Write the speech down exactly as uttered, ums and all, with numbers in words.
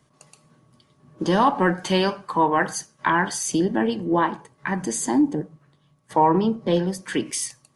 The upper tail-coverts are silvery white at the center, forming pale streaks.